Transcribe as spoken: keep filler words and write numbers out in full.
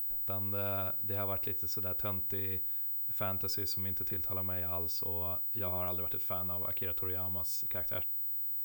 Utan det, det har varit lite sådär töntig fantasy som inte tilltalar mig alls, och jag har aldrig varit ett fan av Akira Toriyamas karaktär.